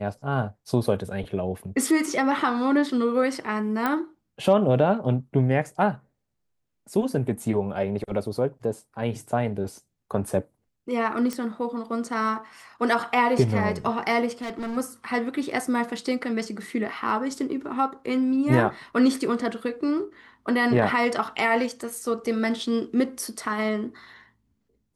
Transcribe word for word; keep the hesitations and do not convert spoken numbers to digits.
erst, ah, so sollte es eigentlich laufen. Es fühlt sich aber harmonisch und ruhig an, ne? Schon, oder? Und du merkst, ah, so sind Beziehungen eigentlich oder so sollte das eigentlich sein, das Konzept. Ja, und nicht so ein Hoch und Runter. Und auch Ehrlichkeit. Genau. Oh, Ehrlichkeit. Man muss halt wirklich erstmal verstehen können, welche Gefühle habe ich denn überhaupt in mir Ja, und nicht die unterdrücken. Und dann ja, halt auch ehrlich das so dem Menschen mitzuteilen.